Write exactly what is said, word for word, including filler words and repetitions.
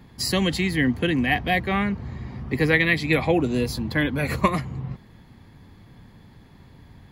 It's so much easier in putting that back on because I can actually get a hold of this and turn it back on.